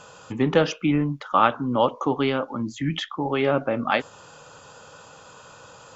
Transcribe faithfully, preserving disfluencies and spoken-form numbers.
Bei den Winterspielen traten Nordkorea und Südkorea beim Eishockey